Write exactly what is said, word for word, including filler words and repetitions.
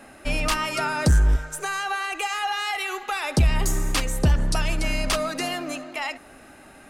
Снова говорю, пока мы с тобой не будем никак.